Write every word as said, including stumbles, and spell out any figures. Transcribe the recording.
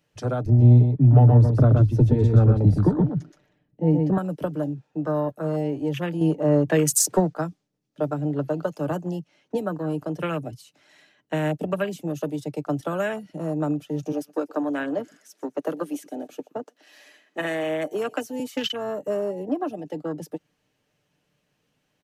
Czy radni mogą sprawdzić, co dzieje się na lotnisku? Tu mamy problem, bo jeżeli to jest spółka prawa handlowego, to radni nie mogą jej kontrolować. Próbowaliśmy już robić takie kontrole. Mamy przecież dużo spółek komunalnych, spółkę targowiska na przykład. I okazuje się, że nie możemy tego bezpośrednio